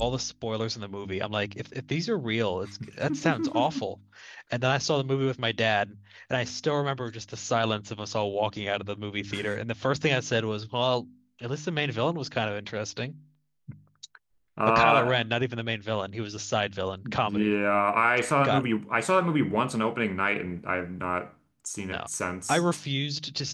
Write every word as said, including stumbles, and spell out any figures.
all the spoilers in the movie. I'm like, if, if these are real, it's that sounds awful. And then I saw the movie with my dad, and I still remember just the silence of us all walking out of the movie theater. And the first thing I said was, well, at least the main villain was kind of interesting. But uh, Kylo Ren, not even the main villain, he was a side villain, comedy. Yeah, I saw that Got movie. I saw that movie once on opening night, and I have not seen it no. since. I refused to